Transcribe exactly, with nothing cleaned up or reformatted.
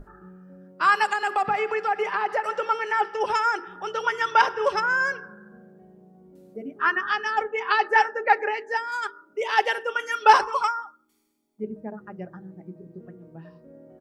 Anak-anak Bapak Ibu itu diajar untuk mengenal Tuhan, untuk menyembah Tuhan. Jadi anak-anak harus diajar untuk ke gereja, diajar untuk menyembah Tuhan. Jadi sekarang ajar anak-anak itu untuk menyembah